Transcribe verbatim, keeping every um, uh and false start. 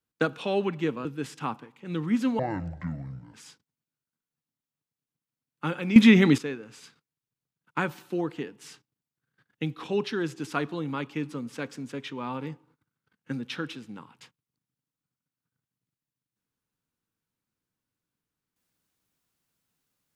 that Paul would give us this topic. And the reason why I'm doing this, I, I need you to hear me say this. I have four kids, and culture is discipling my kids on sex and sexuality, and the church is not.